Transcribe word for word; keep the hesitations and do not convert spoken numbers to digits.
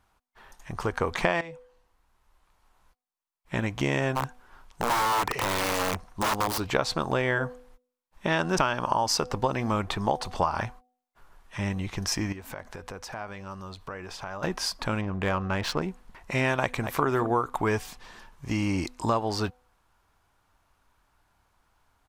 and click OK. And again, load a levels adjustment layer. And this time I'll set the blending mode to multiply. And you can see the effect that that's having on those brightest highlights, toning them down nicely. And I can further work with the levels